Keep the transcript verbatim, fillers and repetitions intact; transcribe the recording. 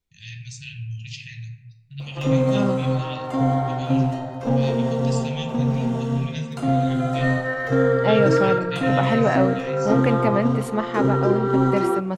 آه، مثلا ما وريش حاجه. انا مغلق اه. بيبقى بيبقى بيبقى بيحط السماعه بتاعتي ويقوم منزل الكلام تاني. ايوه فعلا بتبقى حلوة قوي، عايز. ممكن كمان تسمعها بقى وانت بترسم